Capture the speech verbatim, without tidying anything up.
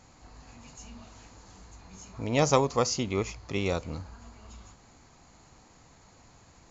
меня зовут василий очень приятно